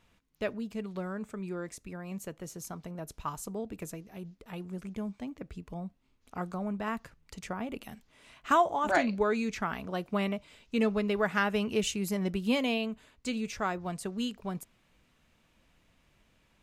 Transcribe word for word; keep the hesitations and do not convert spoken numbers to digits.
that we could learn from your experience that this is something that's possible, because I I, I really don't think that people are going back to try it again. How often right. were you trying? Like when, you know, when they were having issues in the beginning, did you try once a week, once